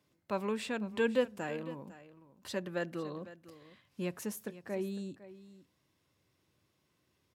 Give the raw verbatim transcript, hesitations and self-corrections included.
Pavluša do detailu předvedl, jak se strkají